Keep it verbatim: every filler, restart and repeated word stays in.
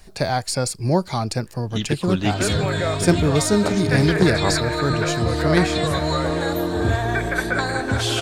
To access more content from a particular pastor, simply listen to the end of the episode for additional information.